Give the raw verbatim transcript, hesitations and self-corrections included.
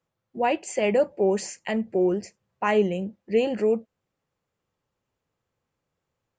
White cedar posts and poles piling railroad